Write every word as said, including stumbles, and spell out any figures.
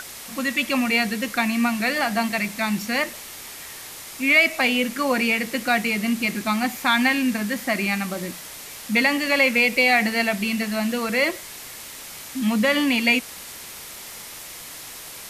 புதுப்பிக்க முடியாதது கனிமங்கள், அதான் கரெக்ட் ஆன்சர். இழைப்பயிருக்கு ஒரு எடுத்துக்காட்டு எதுன்னு கேட்டிருக்காங்க. சணல்ன்றது சரியான பதில். விலங்குகளை வேட்டையாடுதல் அப்படின்றது வந்து ஒரு முதல் நிலை